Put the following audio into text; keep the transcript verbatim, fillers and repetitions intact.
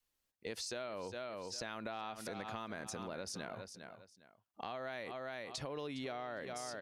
If so, if so sound off sound in the comments and let us know. Let us know. All right, all right. Total, Total yards. yards.